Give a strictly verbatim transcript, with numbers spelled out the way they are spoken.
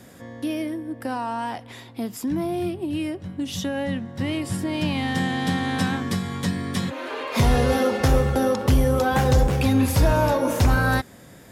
You got, it's me you should be seeing. Hello, boop, boop, you are looking so fine.